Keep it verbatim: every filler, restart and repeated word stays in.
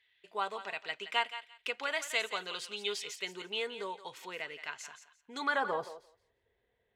adecuado para platicar, que puede ser cuando los niños estén durmiendo o fuera de casa. Número dos.